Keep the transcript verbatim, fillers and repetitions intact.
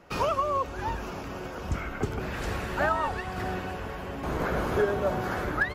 哎呦！天哪！